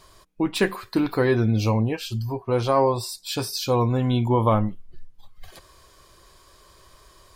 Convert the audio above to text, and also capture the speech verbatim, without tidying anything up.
"Uciekł tylko jeden żołnierz, dwóch leżało z przestrzelonymi głowami."